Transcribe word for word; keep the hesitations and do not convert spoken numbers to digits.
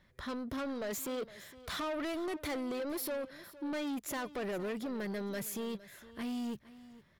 ꯐꯝꯐꯝ ꯑꯁꯤ ꯊꯥꯎꯔꯦꯛꯅ ꯊꯜꯂꯤ ꯑꯃꯁꯨꯡ ꯃꯩ ꯆꯥꯛꯄ ꯔꯕꯔꯒꯤ ꯃꯅꯝ ꯑꯁꯤ ꯑꯩ